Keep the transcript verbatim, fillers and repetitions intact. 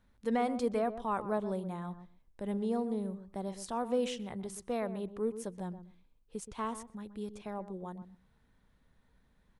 The men did their part readily now, but Emil knew that if starvation and despair made brutes of them, his task might be a terrible one.